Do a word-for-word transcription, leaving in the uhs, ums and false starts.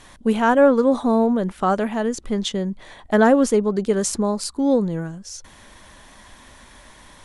We had our little home, and Father had his pension, and I was able to get a small school near us.